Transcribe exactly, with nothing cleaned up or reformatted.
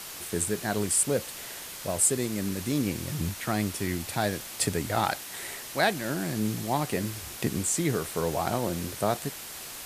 is that Natalie slipped while sitting in the dinghy and trying to tie it to the yacht. Wagner and Walken didn't see her for a while and thought that